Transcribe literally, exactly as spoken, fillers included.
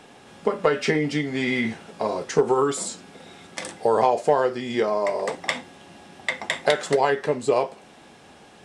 But by changing the uh, traverse, or how far the uh, X Y comes up,